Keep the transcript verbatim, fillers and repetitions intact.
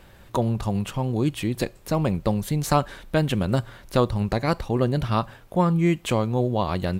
共同創會主席周明棟先生 Benjamin 呢，就同大家討論一下關於在澳華人